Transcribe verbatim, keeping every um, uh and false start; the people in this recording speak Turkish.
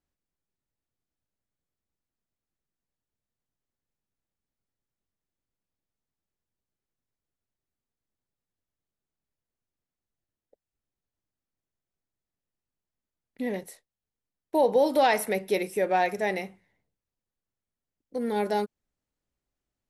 Evet. Bol bol dua etmek gerekiyor belki de hani bunlardan.